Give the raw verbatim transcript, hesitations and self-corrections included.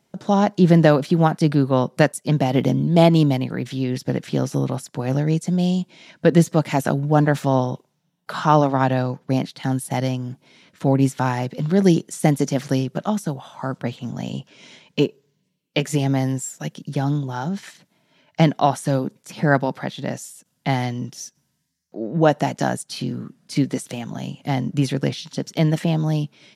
plot, even though if you want to Google, that's embedded in many, many reviews, but it feels a little spoilery to me. But this book has a wonderful Colorado ranch town setting, forties vibe, and really sensitively, but also heartbreakingly, it examines like young love and also terrible prejudice and what that does to to this family and these relationships in the family